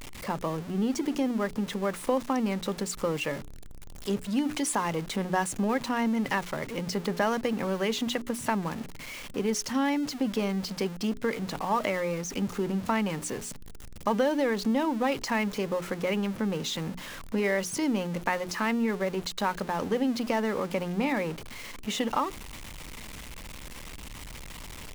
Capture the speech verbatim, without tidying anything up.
couple, you need to begin working toward full financial disclosure. If you've decided to invest more time and effort into developing a relationship with someone, it is time to begin to dig deeper into all areas, including finances. Although there is no right timetable for getting information, we are assuming that by the time you're ready to talk about living together or getting married, you should all